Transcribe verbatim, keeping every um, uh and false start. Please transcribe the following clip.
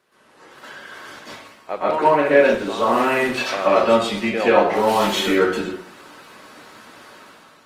I've gone ahead and designed, uh, done some detailed drawings here to